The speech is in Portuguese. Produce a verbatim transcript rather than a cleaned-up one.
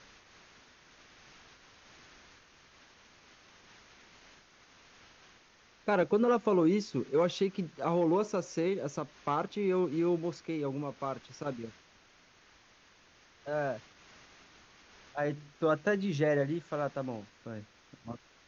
Cara, quando ela falou isso, eu achei que rolou essa, ce- essa parte e eu, e eu mosquei alguma parte, sabe? É. Aí tu até digere ali e fala, ah, tá bom, vai.